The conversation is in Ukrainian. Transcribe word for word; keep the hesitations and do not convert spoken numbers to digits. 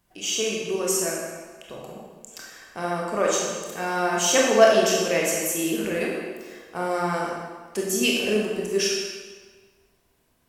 і ще відбулося током. Коротше, ще була інша варіація цієї гри. Тоді рибу підвиш...